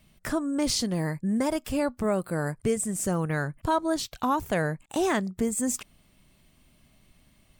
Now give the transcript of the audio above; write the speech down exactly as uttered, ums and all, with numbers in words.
commissioner, Medicare broker, business owner, published author, and business